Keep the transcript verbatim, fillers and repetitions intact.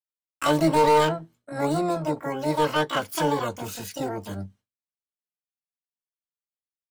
Aldi berean, mugimenduko liderrak hartzeleratu zizkiguten.